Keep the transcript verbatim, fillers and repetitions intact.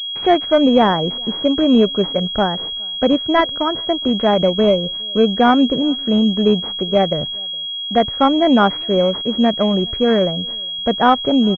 Discharge from the eyes is simply mucus and pus, but if not constantly dried away, will gum the inflamed lids together. That from the nostrils is not only purulent, but often